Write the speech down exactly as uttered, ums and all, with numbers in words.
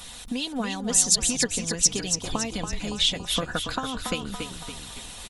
Meanwhile, Missus Peterkin was getting quite impatient for her coffee.